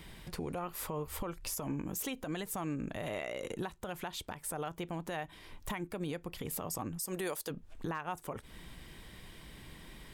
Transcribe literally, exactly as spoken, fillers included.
metoder for folk som sliter med litt sånn eh, lettere flashbacks, eller at de på en måte tenker mye på kriser og sånn, som du ofte lærer at folk